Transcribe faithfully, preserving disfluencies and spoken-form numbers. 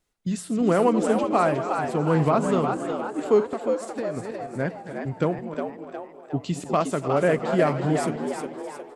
Isso não é uma missão de paz, isso é uma invasão. E foi o que está acontecendo, né? Então, o que se passa agora é que a Rússia